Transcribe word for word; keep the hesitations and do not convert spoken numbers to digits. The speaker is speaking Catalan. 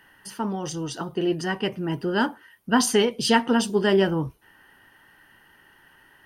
Un dels famosos a utilitzar aquest mètode va ser Jack l'Esbudellador.